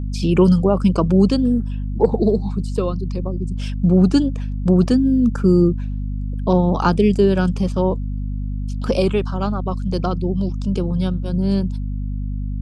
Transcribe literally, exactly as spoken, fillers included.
이러는 거야. 그러니까 모든 오, 오 진짜 완전 대박이지. 모든 모든 그 어, 아들들한테서 그 애를 바라나 봐. 근데 나 너무 웃긴 게 뭐냐면은